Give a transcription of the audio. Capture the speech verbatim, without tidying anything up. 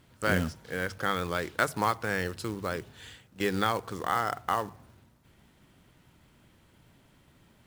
Facts. Yeah. And that's kind of like, that's my thing too, like getting out, because I, I,